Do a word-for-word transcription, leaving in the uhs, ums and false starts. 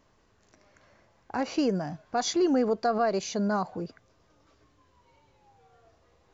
афина пошли моего товарища нахуй